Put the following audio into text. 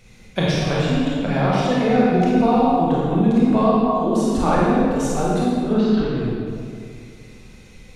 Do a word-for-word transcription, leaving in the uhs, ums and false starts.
Entsprechend beherrschte er mittelbar oder unmittelbar große Teile des alten Northumbria.